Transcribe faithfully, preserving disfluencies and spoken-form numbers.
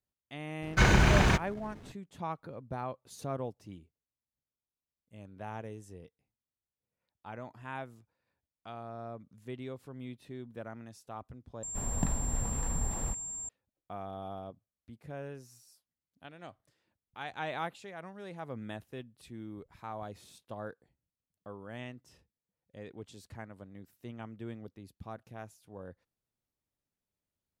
And I want to talk about subtlety. And that is it. I don't have a video from YouTube that I'm going to stop and play. Uh, because, I don't know. I, I actually, I don't really have a method to how I start a rant, which is kind of a new thing I'm doing with these podcasts where